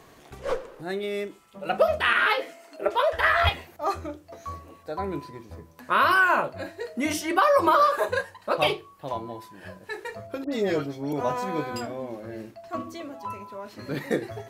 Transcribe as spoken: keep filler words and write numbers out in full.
사장님. 나 뻥따이! 나 뻥따이! 어. 짜장면 두 개 주세요. 아! 니 씨발로마? 오케이! 밥 안 먹었습니다. 현지인이어가지고 맛집이거든요. 네. 현지인 맛집 되게 좋아하시네. 네.